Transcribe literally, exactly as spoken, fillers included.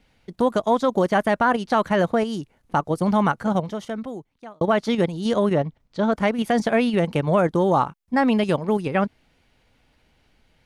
多个欧洲国家在巴黎召开了会议，法国总统马克宏就宣布要额外支援一亿欧元，折合台币三十二亿元给摩尔多瓦。难民的涌入也让